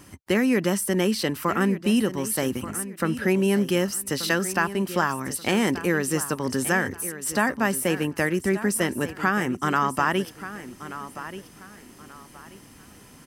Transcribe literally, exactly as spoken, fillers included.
They're your destination for They're unbeatable destination savings. For unbeatable From premium savings. gifts to From show-stopping flowers to and show irresistible flowers desserts. And irresistible Start by desserts. saving thirty-three percent with Prime on all body.